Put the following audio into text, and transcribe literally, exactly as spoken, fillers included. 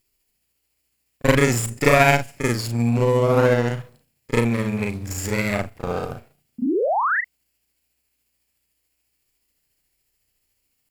that his death is more than an example.